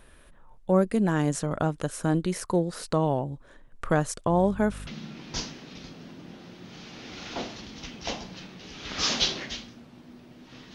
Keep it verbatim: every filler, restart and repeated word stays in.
Organizer of the Sunday school stall pressed all her f